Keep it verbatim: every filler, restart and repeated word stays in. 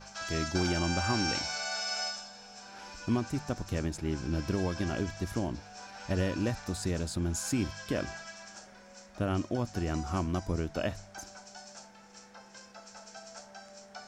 gå igenom behandling. När man tittar på Kevins liv med drogerna utifrån är det lätt att se det som en cirkel där han återigen hamnar på ruta ett.